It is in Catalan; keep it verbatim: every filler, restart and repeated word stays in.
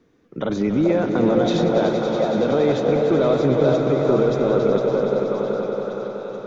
Residia en la necessitat de reestructurar les infraestructures de les nostres escoles.